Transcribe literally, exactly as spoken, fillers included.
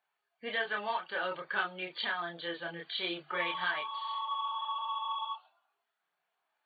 He doesn't want to overcome new challenges and achieve great heights.